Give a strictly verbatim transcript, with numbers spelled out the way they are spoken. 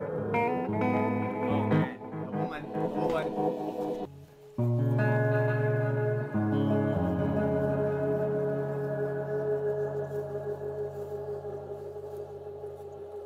Okay, a woman, a woman.